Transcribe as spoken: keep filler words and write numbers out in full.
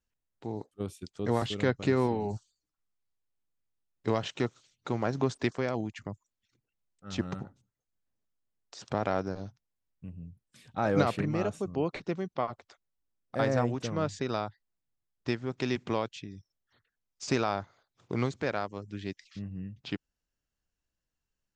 Pô, Trouxe, eu todos acho que foram a que eu, parecidos. eu acho que a que eu mais gostei foi a última. Tipo, Aham. disparada. Uhum. Ah, eu Não, a achei primeira foi massa, mano. boa que teve um impacto. Mas a É, última, então. sei lá, teve aquele plot, sei lá, eu não esperava do jeito que, Uhum. tipo,